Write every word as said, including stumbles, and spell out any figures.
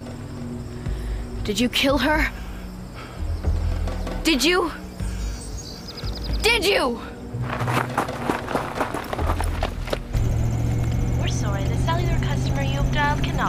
Did you kill her? Did you? Did you? We're sorry, the cellular customer you've dialed cannot